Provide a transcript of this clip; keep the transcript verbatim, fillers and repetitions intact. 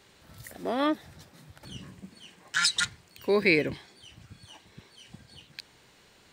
Tá bom? Correram.